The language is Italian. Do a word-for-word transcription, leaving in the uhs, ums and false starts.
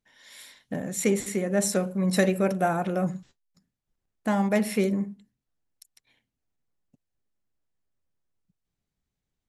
Eh, sì, sì, adesso comincio a ricordarlo. No, un bel film.